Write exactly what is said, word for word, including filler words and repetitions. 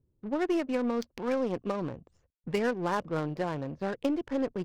Worthy of your most brilliant moments, their lab-grown diamonds are independently